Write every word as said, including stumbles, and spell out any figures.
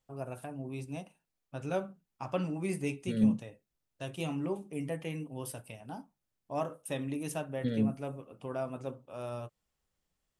कर रखा है मूवीज ने। मतलब अपन मूवीज देखते क्यों हम्म। थे? ताकि हम लोग एंटरटेन हो सके, है ना। और फैमिली के साथ बैठ के हम्म। मतलब थोड़ा मतलब